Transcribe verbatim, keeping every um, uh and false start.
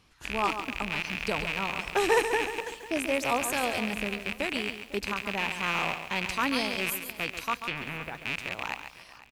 Well, oh, I don't at all. Because there's also, in the thirty for thirty, they talk about how, and Tanya is, like, talking in her documentary a lot,